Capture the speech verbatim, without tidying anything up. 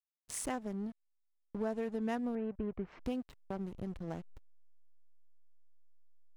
seven. Whether the memory be distinct from the intellect.